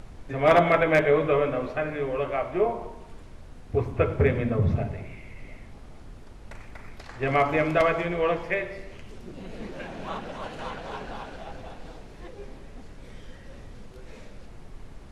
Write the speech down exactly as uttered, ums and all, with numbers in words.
તમારા માટે મેં કહ્યું તમે નવસારીની ઓળખ આપજો, પુસ્તક પ્રેમી નવસારી. જેમ આપણી અમદાવાદીઓની ઓળખ છે જ.